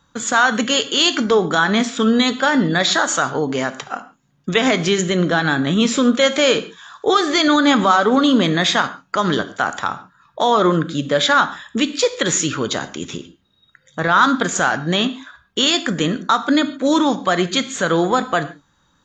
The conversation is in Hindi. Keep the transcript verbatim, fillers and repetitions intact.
प्रसाद के एक दो गाने सुनने का नशा सा हो गया था। वह जिस दिन गाना नहीं सुनते थे उस दिन उन्हें वारुणी में नशा कम लगता था और उनकी दशा विचित्र सी हो जाती थी। राम प्रसाद ने एक दिन अपने पूर्व परिचित सरोवर पर